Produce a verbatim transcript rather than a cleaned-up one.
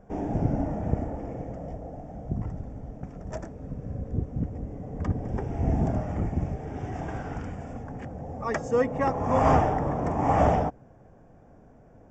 I see, Cap, come on.